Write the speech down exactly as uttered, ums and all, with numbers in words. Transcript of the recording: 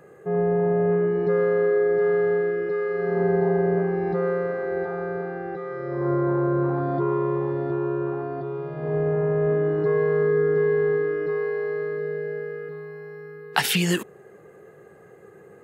I feel it.